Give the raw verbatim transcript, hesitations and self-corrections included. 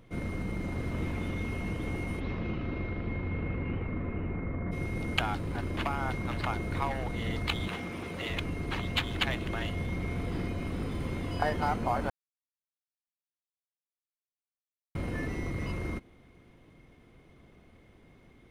จากอัลฟาคำสั่งเข้า เอ ที เอ ที ที ใช่หรือไม่ใช่ครับขอให้